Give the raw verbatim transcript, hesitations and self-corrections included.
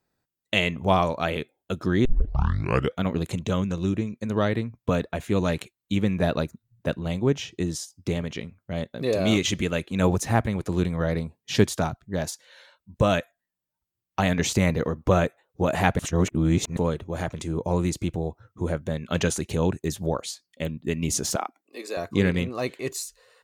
And while I agree, I don't really condone the looting in the writing, but I feel like even that like that language is damaging, right? Yeah. To me, it should be like, you know, what's happening with the looting and writing should stop, yes. But I understand it, or but what happened to Floyd, what happened to all of these people who have been unjustly killed is worse, and it needs to stop. Exactly. You know what I mean? And like it's